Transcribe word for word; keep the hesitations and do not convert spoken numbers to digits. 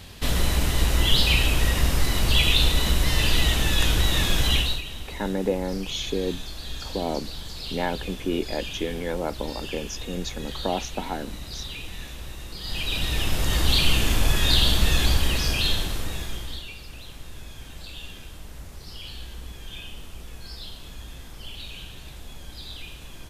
Kamadan Shid Club now compete at junior level against teams from across the Highlands.